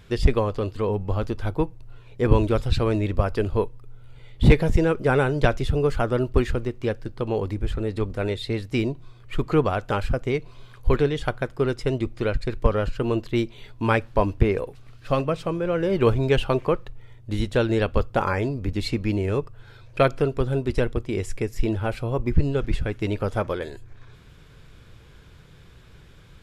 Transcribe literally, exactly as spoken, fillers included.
দেশে গণতন্ত্র অব্যাহত থাকুক এবং যথাসময়ে নির্বাচন হোক। শেখ হাসিনা জানান, জাতিসংঘ সাধারণ পরিষদের তিয়াত্তরতম অধিবেশনে যোগদানের শেষ দিন শুক্রবার তাঁর সাথে হোটেলে সাক্ষাৎ করেছেন যুক্তরাষ্ট্রের পররাষ্ট্রমন্ত্রী মাইক পম্পেও। সংবাদ সম্মেলনে রোহিঙ্গা সংকট, ডিজিটাল নিরাপত্তা আইন, বিদেশি বিনিয়োগ, প্রাক্তন প্রধান বিচারপতি এস কে সিনহা সহ বিভিন্ন বিষয়ে তিনি কথা বলেন।